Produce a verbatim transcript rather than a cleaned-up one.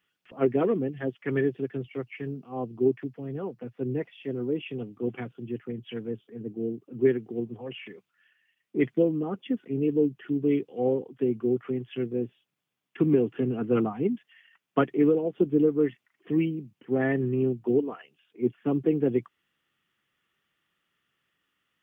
Our government has committed to the construction of Go two point oh. That's the next generation of Go passenger train service in the Gold, Greater Golden Horseshoe. It will not just enable two-way all-day Go train service to Milton and other lines, but it will also deliver three brand new Go lines. It's something that